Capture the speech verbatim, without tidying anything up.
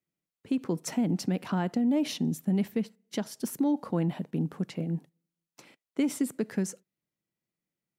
People tend to make higher donations than if it, just a small coin had been put in. This is because